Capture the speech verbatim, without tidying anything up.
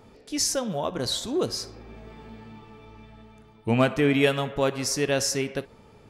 que são obras suas? Uma teoria não pode ser aceita